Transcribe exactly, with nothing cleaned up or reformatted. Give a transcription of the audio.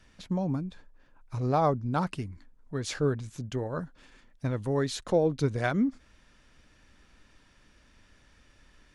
At this moment a loud knocking was heard at the door, and a voice called to them,